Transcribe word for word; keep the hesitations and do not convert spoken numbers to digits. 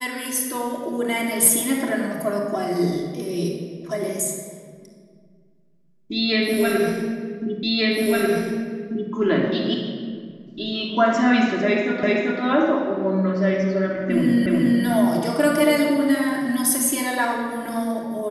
He visto una en el cine, pero no me acuerdo cuál, eh, cuál es. Y es igual, y es igual películas. ¿Y, y, y cuál se ha visto? ¿Se ha visto, se ha visto todo esto o no se ha visto solamente una? Mm, No, yo creo que era alguna, no sé si era la uno